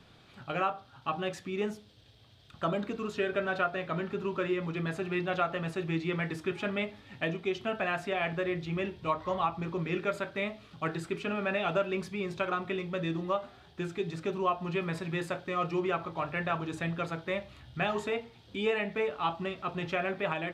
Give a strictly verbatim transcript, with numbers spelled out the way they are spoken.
अगर आप अपना एक्सपीरियंस कमेंट के थ्रू शेयर करना चाहते हैं, कमेंट के थ्रू करिए, मुझे मैसेज भेजना चाहते हैं मैसेज भेजिए। मैं डिस्क्रिप्शन में educational Panacea at the rate ji mail dot com आप मेरे को मेल कर सकते हैं, और डिस्क्रिप्शन में मैंने अदर लिंक्स भी इंस्टाग्राम के लिंक में दे दूंगा जिसके जिसके थ्रू आप मुझे मैसेज भेज सकते हैं, और जो भी आपका कंटेंट है आप मुझे सेंड कर सकते हैं। मैं उसे ईयर एंड पे आपने अपने चैनल पे हाईलाइट